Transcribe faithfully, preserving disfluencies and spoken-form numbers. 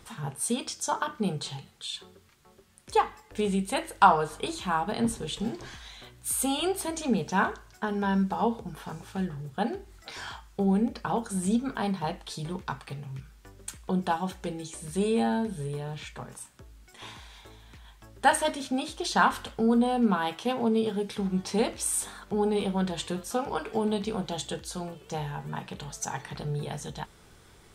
Fazit zur Abnehm-Challenge. Ja, wie sieht es jetzt aus? Ich habe inzwischen zehn Zentimeter an meinem Bauchumfang verloren und auch sieben Komma fünf Kilo abgenommen. Und darauf bin ich sehr, sehr stolz. Das hätte ich nicht geschafft ohne Maike, ohne ihre klugen Tipps, ohne ihre Unterstützung und ohne die Unterstützung der Maike Droste Akademie, also der